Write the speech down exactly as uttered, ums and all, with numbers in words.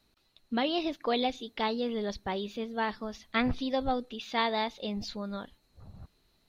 Varias escuelas y calles de los Países Bajos han sido bautizadas en su honor.